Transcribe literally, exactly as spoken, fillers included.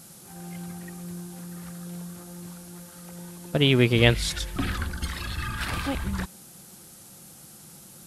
What are you weak against? Lightning.